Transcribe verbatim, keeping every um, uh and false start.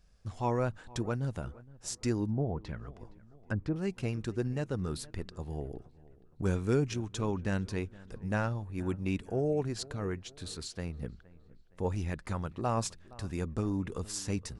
horror to another, still more terrible, until they came to the nethermost pit of all, where Virgil told Dante that now he would need all his courage to sustain him, for he had come at last to the abode of Satan.